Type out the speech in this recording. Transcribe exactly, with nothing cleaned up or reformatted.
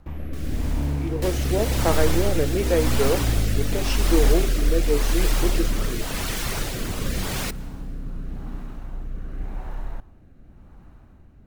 Il reçoit par ailleurs la médaille d'or de Kashidoro du magazine Autosport.